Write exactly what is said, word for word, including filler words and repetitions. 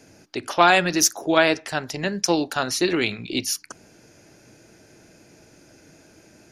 The climate is quite continental considering its